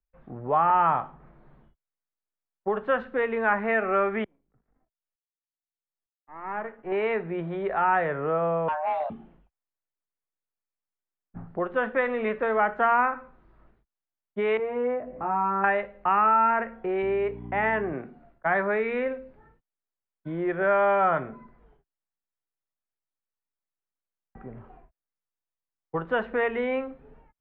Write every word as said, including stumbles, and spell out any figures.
वा. पुढचं स्पेलिंग आहे रवी. आर ए व्ही आय र. पुढचं स्पेलिंग लिहितोय वाचा. के आय आर ए एन. काय होईल? किरण. पुढचं स्पेलिंग